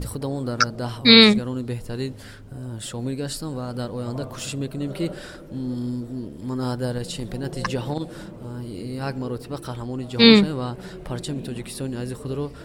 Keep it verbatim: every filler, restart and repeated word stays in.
خودمون در ده ورزشگران بهترین شامل گشتم و در آینده کوشش میکنیم که من در چمپیونات جهان یک مرتبه قهرمان جهان شوم و پرچم تاجیکستان عزیز خود رو